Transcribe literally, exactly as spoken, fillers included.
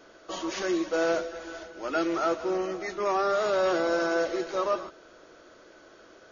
شيبا ولم أكن بدعائك رب